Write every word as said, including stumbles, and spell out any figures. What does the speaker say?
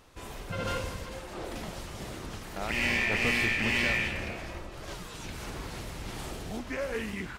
Так, готовьтесь к мычам. Убей их!